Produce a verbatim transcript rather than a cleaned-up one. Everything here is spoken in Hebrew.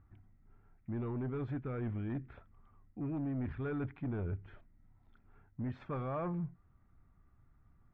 מן האוניברסיטה העברית וממכללת כנרת. מספריו